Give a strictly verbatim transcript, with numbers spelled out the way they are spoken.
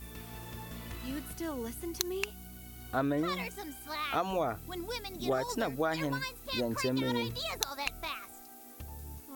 You'd still listen to me? Amen. Cut her some slack. Amwa. When women get older, their minds can't crank out ideas all that fast.